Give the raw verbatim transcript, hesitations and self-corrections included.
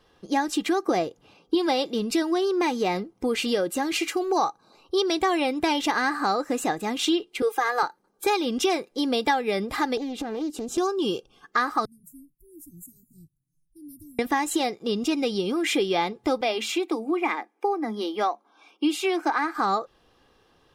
要去捉鬼，因为临阵瘟疫蔓延，不时有僵尸出没。一眉道人带上阿豪和小僵尸出发了。在临阵，一眉道人他们遇上了一群修女，阿豪人发现临阵的饮用水源都被尸毒污染，不能饮用，于是和阿豪